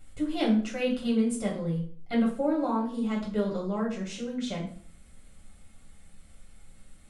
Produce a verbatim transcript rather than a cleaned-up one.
To him, trade came in steadily, and before long he had to build a larger shoeing shed.